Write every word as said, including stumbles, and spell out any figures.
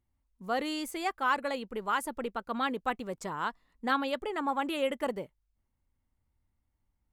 வரிசையா கார்களை இப்படி வாசப்படி பக்கமா நிப்பாட்டி வச்சா நாம எப்படி நம்ம வண்டிய எடுக்கறது?